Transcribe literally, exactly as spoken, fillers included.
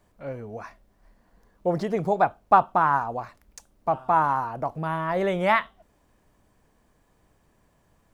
เออว่ะผมคิดถึงพวกแบบป่าป่าว่ะป่าป่าดอกไม้อะไรเงี้ย